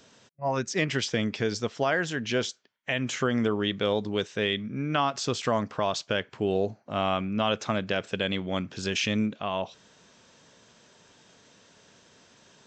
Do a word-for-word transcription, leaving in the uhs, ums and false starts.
Well, it's interesting because the Flyers are just entering the rebuild with a not so strong prospect pool, um, not a ton of depth at any one position. Uh,